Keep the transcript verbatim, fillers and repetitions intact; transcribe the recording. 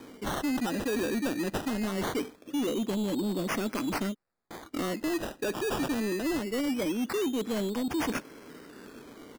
心还会有一种的抗压性，有一点点那个小感伤。呃，但是有确实上你们两个演绎这部电影跟就是